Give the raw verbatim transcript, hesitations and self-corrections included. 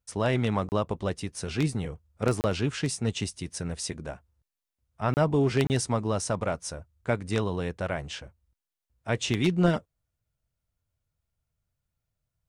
Слайми могла поплатиться жизнью, разложившись на частицы навсегда. Она бы уже не смогла собраться, как делала это раньше. Очевидно,